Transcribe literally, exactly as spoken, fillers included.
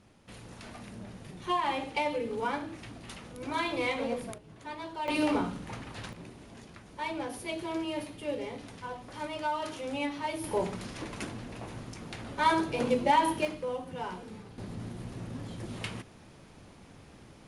Hi everyone, my name is Tanaka Ryuma. I'm a second year student at Kamegawa Junior High School. I'm in the basketball club.